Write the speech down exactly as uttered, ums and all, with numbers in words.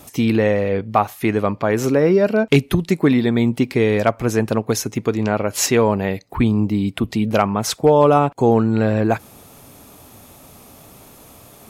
stile Buffy the Vampire Slayer, e tutti quegli elementi che rappresentano questo tipo di narrazione, quindi tutti i dramma a scuola con la